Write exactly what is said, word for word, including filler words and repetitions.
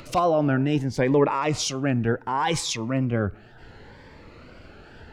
fall on their knees and say, Lord, I surrender. I surrender.